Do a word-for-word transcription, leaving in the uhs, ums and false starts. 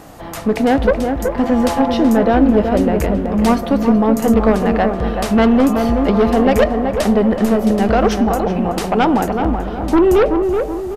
ምክንያቱም ከተዘታችን መዳን እየፈለገን ማስቶት የማንፈልገው ነገር መለየት እየፈለገን እንደነዚህ ነገሮች ማቆም ይኖርብናል ማለት ነው። ሁሌ